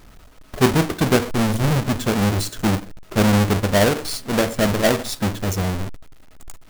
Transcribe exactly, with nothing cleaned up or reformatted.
Produkte der Konsumgüterindustrie können Gebrauchs- oder Verbrauchsgüter sein.